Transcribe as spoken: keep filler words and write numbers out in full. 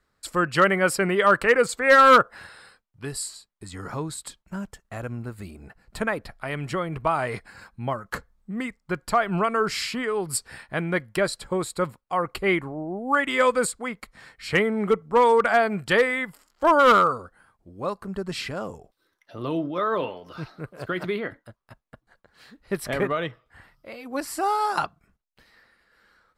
for joining us in the Arcadosphere. This is your host, not Adam Levine. Tonight, I am joined by Mark, Meet the Time Runner Shields, and the guest host of Arcade Radio this week, Shane Goodroad and Dave Furr. Welcome to the show. Hello, world. It's great to be here. It's hey, good. Everybody. Hey, what's up?